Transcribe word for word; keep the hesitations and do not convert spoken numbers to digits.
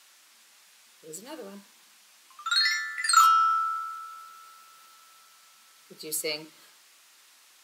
Here's another one. Could you sing